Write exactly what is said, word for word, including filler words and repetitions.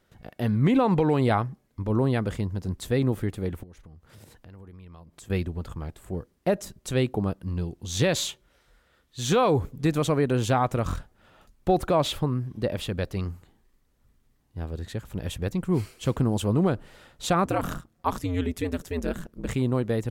En Milan-Bologna. Bologna begint met een twee nul virtuele voorsprong. En er worden minimaal twee doelpunten gemaakt voor Ed twee komma nul zes. Zo, dit was alweer de zaterdag podcast van de F C Betting. Ja, wat ik zeg, van de F C Betting Crew. Zo kunnen we ons wel noemen. Zaterdag achttien juli tweeduizend twintig begin je nooit beter.